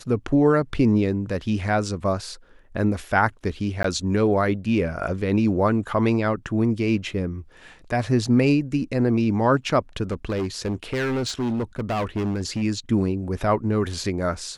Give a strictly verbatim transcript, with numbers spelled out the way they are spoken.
the poor opinion that he has of us, and the fact that he has no idea of any one coming out to engage him, that has made the enemy march up to the place and carelessly look about him as he is doing without noticing us.